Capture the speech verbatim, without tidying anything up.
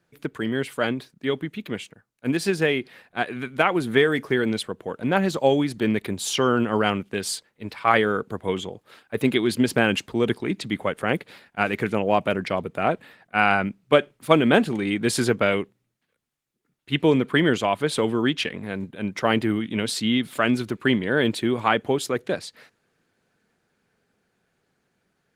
the premier's friend, the O P P commissioner. And this is a, uh, th- that was very clear in this report. And that has always been the concern around this entire proposal. I think it was mismanaged politically, to be quite frank. Uh, they could have done a lot better job at that. Um, but fundamentally, this is about people in the premier's office overreaching and, and trying to, you know, see friends of the premier into high posts like this.